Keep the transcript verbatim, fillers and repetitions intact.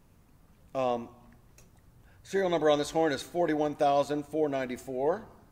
Um, serial number on this horn is forty-one thousand four hundred ninety-four.